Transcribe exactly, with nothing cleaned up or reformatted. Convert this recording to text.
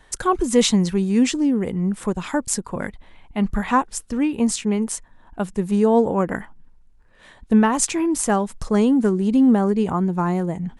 These compositions were usually written for the harpsichord and perhaps three instruments of the viol order, the master himself playing the leading melody on the violin.